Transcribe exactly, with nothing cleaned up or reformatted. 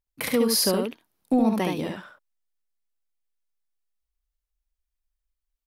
craie au sol ou en tailleur.